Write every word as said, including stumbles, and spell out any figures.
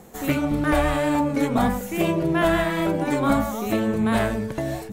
Muffin Man, the Muffin Man, the Muffin Man.